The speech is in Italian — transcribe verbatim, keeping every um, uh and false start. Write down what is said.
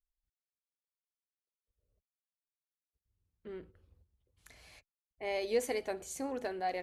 Mm. Eh, io sarei tantissimo voluta andare